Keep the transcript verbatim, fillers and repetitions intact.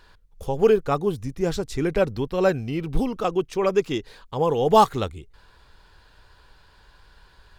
খবরের কাগজ দিতে আসা ছেলেটার দোতলায় নির্ভুল কাগজ ছোঁড়া দেখে আমার অবাক লাগে।